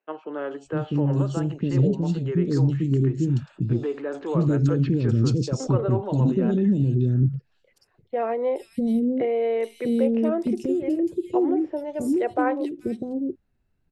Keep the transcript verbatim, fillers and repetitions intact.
tam sona erdikten sonra sanki bir şey olması gerekiyormuş gibi bir beklenti var bende açıkçası. Ya bu kadar olmamalı yani. Yani e, bir beklenti değil ama sanırım ya ben